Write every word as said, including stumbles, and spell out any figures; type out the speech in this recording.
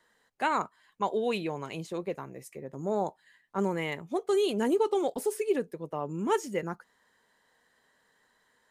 が、ま、多いような印象を受けたんですけれども、あのね、ほんとに何事も遅すぎるってことはマジでなく